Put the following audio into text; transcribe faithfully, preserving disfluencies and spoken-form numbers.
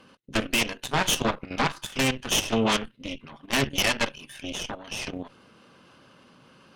Der binne twa soarten nachtvlimpers sjoen dy't noch net earder yn Fryslân sjoen.